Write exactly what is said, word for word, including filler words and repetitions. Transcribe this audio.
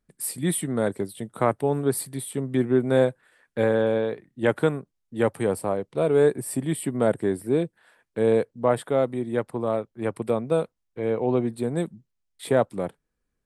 Silisyum merkezi. Çünkü karbon ve silisyum birbirine e, yakın yapıya sahipler ve silisyum merkezli e, başka bir yapılar yapıdan da e, olabileceğini şey yaptılar.